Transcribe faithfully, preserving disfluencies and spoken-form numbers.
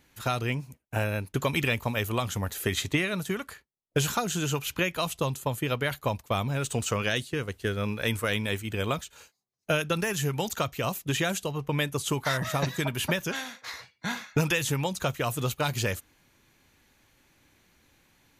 vergadering. En toen kwam iedereen kwam even langs om haar te feliciteren natuurlijk. En zo gauw ze dus op spreekafstand van Vera Bergkamp kwamen. Hè, er stond zo'n rijtje, wat je dan één voor één even iedereen langs. Uh, dan deden ze hun mondkapje af. Dus juist op het moment dat ze elkaar zouden kunnen besmetten. Dan deden ze hun mondkapje af en dan spraken ze even.